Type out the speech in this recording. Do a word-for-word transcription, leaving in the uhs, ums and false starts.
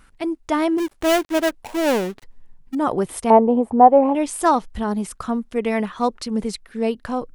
and Diamond fared rather cold, notwithstanding his mother had herself put on his comforter and helped him with his greatcoat.